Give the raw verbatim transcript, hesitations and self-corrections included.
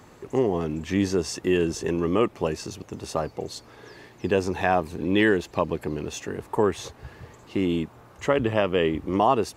on, Jesus is in remote places with the disciples. He doesn't have near as public a ministry. Of course, he tried to have a modest